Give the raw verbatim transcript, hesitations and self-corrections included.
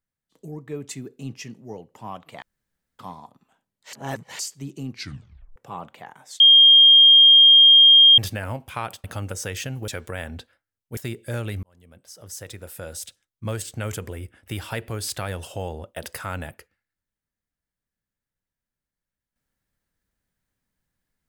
or go to ancient world podcast dot com. That's the Ancient Podcast. And now, part of the conversation with Brand with the early monuments of Seti the First, most notably the hypostyle hall at Karnak.